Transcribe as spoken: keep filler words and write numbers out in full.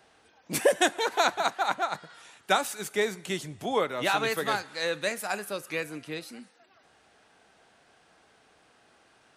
Das ist Gelsenkirchen-Bur. Ja, aber jetzt vergessen. mal, äh, wer ist alles aus Gelsenkirchen?